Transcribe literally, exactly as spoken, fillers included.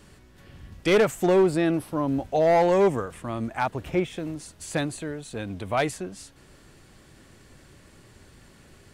Data flows in from all over, from applications, sensors, and devices.